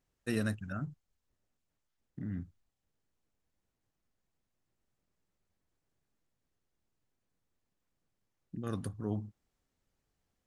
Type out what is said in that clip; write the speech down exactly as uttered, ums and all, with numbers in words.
زي انا كده. مم. برضه حروب.